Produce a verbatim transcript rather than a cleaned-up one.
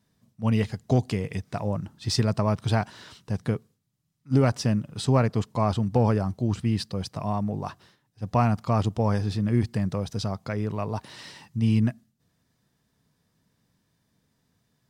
moni ehkä kokee, että on. Siis sillä tavalla, että kun sä teetkö, lyöt sen suorituskaasun pohjaan kuusi viisitoista aamulla, ja sä painat kaasupohjasi sinne yhteentoista saakka illalla, niin